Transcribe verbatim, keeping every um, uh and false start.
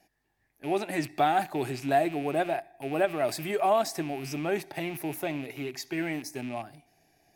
It wasn't his back or his leg or whatever or whatever else. If you asked him what was the most painful thing that he experienced in life,